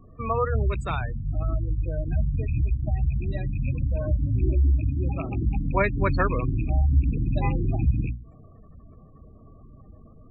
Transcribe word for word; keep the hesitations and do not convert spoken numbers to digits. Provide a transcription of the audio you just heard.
Motor and what size? Um, it's a nine fifty V X with a what, what turbo?